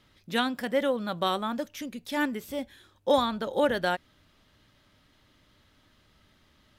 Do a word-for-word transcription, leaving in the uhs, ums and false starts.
Can Kaderoğlu'na bağlandık çünkü kendisi o anda orada.